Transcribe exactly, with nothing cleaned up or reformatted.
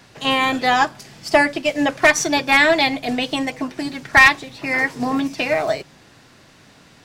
and uh, start to getting the pressing it down and, and making the completed project here momentarily.